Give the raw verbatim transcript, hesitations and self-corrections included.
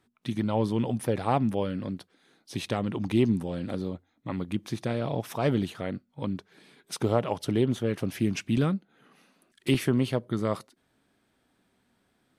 die genau so ein Umfeld haben wollen und sich damit umgeben wollen. Also man begibt sich da ja auch freiwillig rein und es gehört auch zur Lebenswelt von vielen Spielern. Ich für mich habe gesagt,